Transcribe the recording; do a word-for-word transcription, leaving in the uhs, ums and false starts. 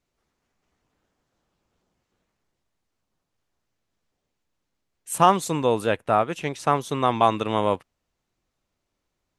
Samsun'da olacaktı abi. Çünkü Samsun'dan Bandırma vapuru.